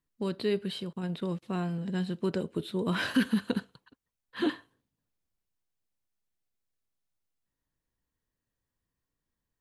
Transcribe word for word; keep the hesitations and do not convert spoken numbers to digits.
我最不喜欢做饭了，但是不得不做。